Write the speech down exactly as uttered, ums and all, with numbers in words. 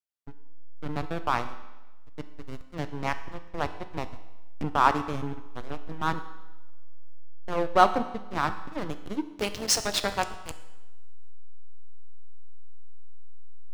Remember by the tradition of national collective memory embodied in Nelson Mandela. So welcome to Fiancé, Nikki. Thank you so much for having me.